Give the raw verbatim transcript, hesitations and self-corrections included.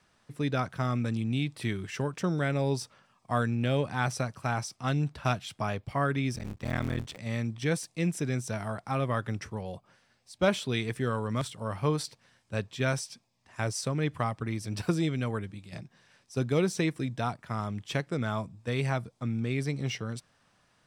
dot com than you need to. Short-term rentals are no asset class untouched by parties and damage and just incidents that are out of our control, especially if you're a remote or a host that just has so many properties and doesn't even know where to begin. So go to safely dot com, check them out. They have amazing insurance.